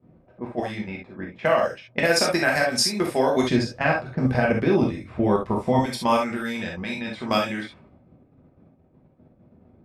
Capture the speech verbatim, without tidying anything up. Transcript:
before you need to recharge. It has something I haven't seen before, which is app compatibility for performance monitoring and maintenance reminders.